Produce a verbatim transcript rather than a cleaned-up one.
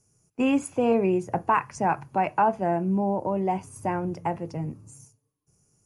These theories are backed up by other more or less sound evidence.